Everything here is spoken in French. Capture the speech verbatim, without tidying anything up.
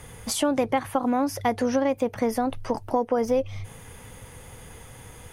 Des performances a toujours été présente pour proposer